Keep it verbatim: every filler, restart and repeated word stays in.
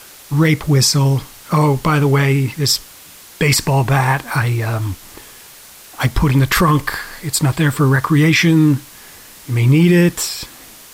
rape whistle. Oh, by the way, this baseball bat, I um, I put in the trunk. It's not there for recreation. You may need it.